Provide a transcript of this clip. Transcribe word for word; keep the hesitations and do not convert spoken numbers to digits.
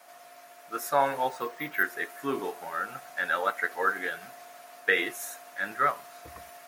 The song also features a flugelhorn, an electric organ, bass, and drums.